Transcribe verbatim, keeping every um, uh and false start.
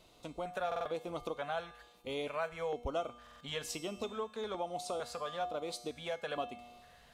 se encuentra a través de nuestro canal eh, Radio Polar, y el siguiente bloque lo vamos a desarrollar a través de vía telemática.